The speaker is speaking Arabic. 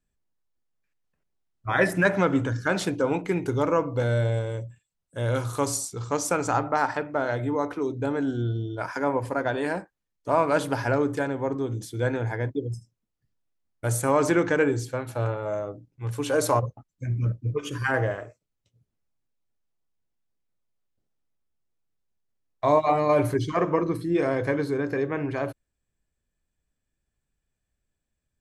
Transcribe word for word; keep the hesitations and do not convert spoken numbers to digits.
عايز سناك ما بيتخنش، انت ممكن تجرب آه، آه، خس خس. انا ساعات بقى احب اجيبه اكله قدام الحاجه اللي بتفرج عليها. طبعا ما بقاش بحلاوه يعني برضو السوداني والحاجات دي، بس بس هو زيرو كالوريز فاهم، فما فيهوش اي سعرات، انت ما بتاكلش حاجه يعني. اه اه الفشار برضو فيه آه، كالوريز قليله تقريبا، مش عارف.